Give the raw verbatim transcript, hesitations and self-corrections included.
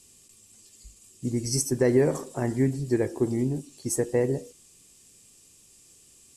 Il existe d'ailleurs un lieu-dit de la commune qui s'appelle '.